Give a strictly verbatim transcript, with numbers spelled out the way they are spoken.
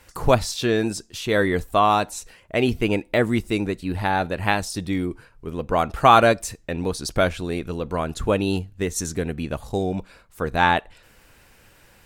questions, share your thoughts, anything and everything that you have that has to do with LeBron product, and most especially the LeBron twenty. This is going to be the home for that.